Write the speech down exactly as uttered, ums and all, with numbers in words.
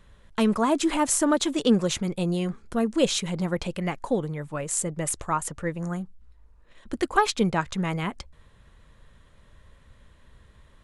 "I am glad you have so much of the Englishman in you, though I wish you had never taken that cold in your voice," said Miss Pross approvingly. "But the question, Doctor Manette?"